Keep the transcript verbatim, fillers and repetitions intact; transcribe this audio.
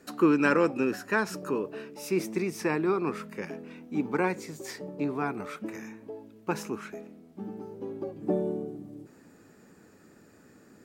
народную сказку «Сестрица Аленушка и братец Иванушка». Послушай.